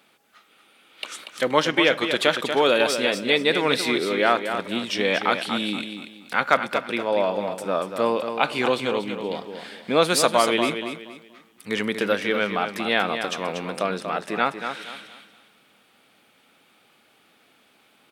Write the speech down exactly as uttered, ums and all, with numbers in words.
Tak môže byť, ako to ťažko povedať, asi ne, nedovolím si ja tvrdiť, že aký, aká by tá prívalová vlna, teda veľ, akých rozmerov by bola. My sme sa bavili, že my teda žijeme v Martine a natáčame momentálne z Martina.